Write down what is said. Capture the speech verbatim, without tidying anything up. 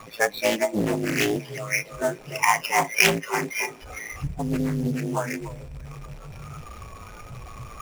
Such as the main story plus the address and content of the meeting article.